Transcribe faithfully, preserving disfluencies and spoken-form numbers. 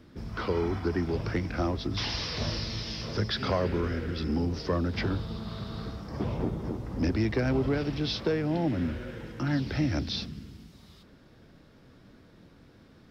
Code that he will paint houses, fix carburetors, and move furniture. Maybe a guy would rather just stay home and iron pants.